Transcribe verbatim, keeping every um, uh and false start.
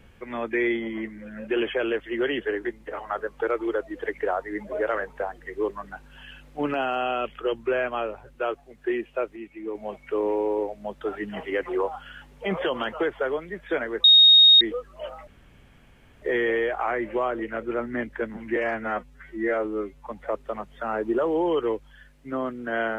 Sono dei, delle celle frigorifere, quindi a una temperatura di tre gradi, quindi chiaramente anche con un, un problema dal punto di vista fisico molto, molto significativo. Insomma, in questa condizione, questi eh, ai quali naturalmente non viene applicato il contratto nazionale di lavoro, non... Eh,